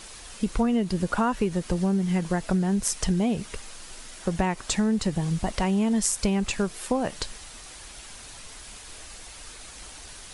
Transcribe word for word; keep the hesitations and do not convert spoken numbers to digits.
He pointed to the coffee that the woman had recommenced to make. Her back turned to them, but Diana stamped her foot.